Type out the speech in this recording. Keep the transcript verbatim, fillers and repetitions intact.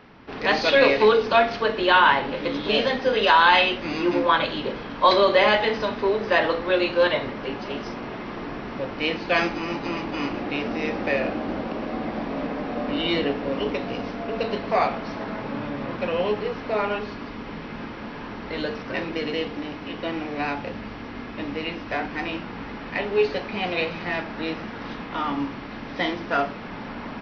That's true. Food starts with the eye. If it's pleasing to the eye, mm-hmm. you will want to eat it. Although there have been some foods that look really good and they taste. But this one, mm, mm, mm, this is uh, beautiful. Look at this. Look at the colors. Look at all these colors. It looks good. And believe me, you're going to love it. And there is that, honey. I wish the family had this um, sense of